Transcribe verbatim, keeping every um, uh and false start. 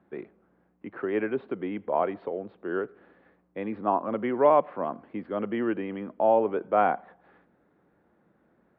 to be. He created us to be body, soul, and spirit, and He's not going to be robbed from. He's going to be redeeming all of it back.